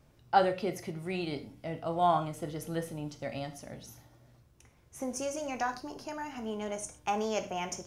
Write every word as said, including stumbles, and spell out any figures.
other kids could read it along instead of just listening to their answers. Since using your document camera, have you noticed any advantages